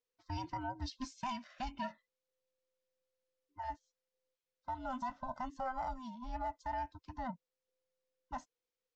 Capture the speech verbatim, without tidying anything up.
فيفهم مش بالسيف هيك بس. فالمنظر فوق كان صعب أوي، هي ما اتسرقت وكده بس.